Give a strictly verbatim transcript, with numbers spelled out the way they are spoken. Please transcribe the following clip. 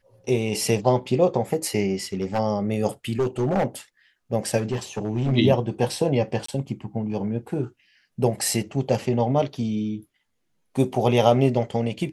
Et ces vingt pilotes, en fait, c'est, c'est les vingt meilleurs pilotes au monde. Donc, ça veut dire sur huit Oui, milliards de personnes, il n'y a personne qui peut conduire mieux qu'eux. Donc, c'est tout à fait normal qu'ils- que pour les ramener dans ton équipe,